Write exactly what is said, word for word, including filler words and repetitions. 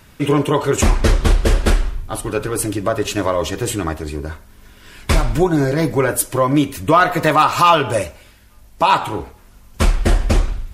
Intru într-o cârciumă. Ascultă, trebuie să închid, bate cineva la ușă. Te sună mai târziu, da? La bună regulă îți promit, doar câteva halbe. Patru.